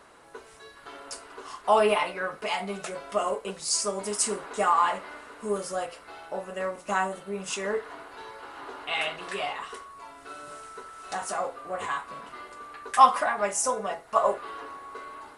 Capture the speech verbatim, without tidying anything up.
Oh yeah, you abandoned your boat and you sold it to a guy who was like over there with the guy with the green shirt. And yeah, that's how what happened. Oh crap, I sold my boat.